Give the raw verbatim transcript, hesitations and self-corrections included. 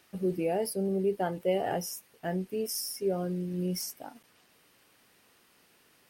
Judía es un militante antisionista.